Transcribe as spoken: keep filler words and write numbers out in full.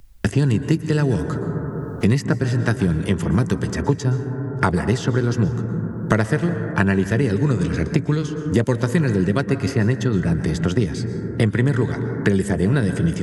Presentación y T I C de la U O C. En esta presentación en formato pechacucha hablaré sobre los MOOC. Para hacerlo, analizaré algunos de los artículos y aportaciones del debate que se han hecho durante estos días. En primer lugar, realizaré una definición